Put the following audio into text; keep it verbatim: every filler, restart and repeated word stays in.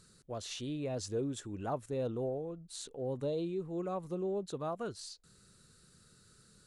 Was she as those who love their lords, or they who love the lords of others?